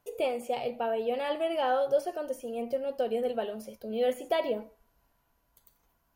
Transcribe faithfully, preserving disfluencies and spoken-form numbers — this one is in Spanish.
existencia, el pabellón ha albergado dos acontecimientos notorios del baloncesto universitario.